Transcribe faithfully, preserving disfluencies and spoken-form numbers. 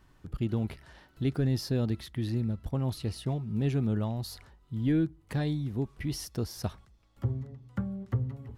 Je prie donc les connaisseurs d'excuser ma prononciation, mais je me lance. Ye kai vo puistosa.